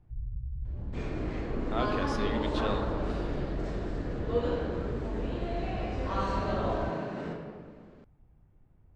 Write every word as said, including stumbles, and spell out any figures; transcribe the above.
Okay, so you're gonna be chilling.